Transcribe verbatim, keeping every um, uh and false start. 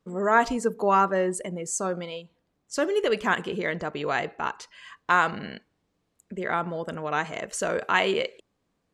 varieties of guavas, and there's so many, so many that we can't get here in W A, but um, there are more than what I have. So I